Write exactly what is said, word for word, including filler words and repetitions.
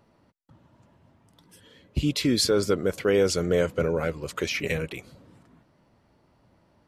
He too says that Mithraism may have been a rival of Christianity.